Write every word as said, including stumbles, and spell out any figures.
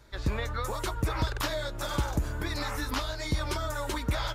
Welcome to my territory. Business is money and murder. We got